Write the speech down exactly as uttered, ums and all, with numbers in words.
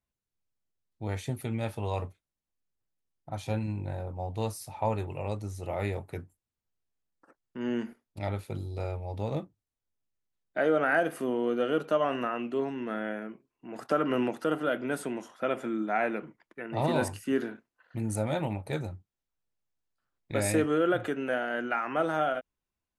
وعشرين في المية في الغرب، عشان آه، موضوع الصحاري والأراضي الزراعية وكده. امم. عارف الموضوع ده؟ ايوه انا عارف، وده غير طبعا عندهم آه، مختلف من مختلف الاجناس ومختلف العالم، يعني في ناس اه، كتير. من زمان هما كده بس يعني. بيقول لك ان اللي عملها